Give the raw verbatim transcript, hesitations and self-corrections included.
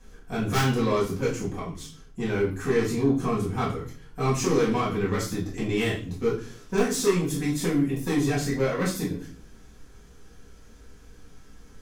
and vandalised the petrol pumps, you know, creating all kinds of havoc. And I'm sure they might have been arrested in the end, but they don't seem to be too enthusiastic about arresting them.